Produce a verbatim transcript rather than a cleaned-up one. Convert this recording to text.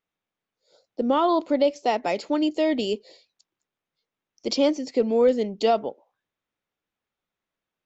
The model predicts that by twenty thirty, the chances could more than double.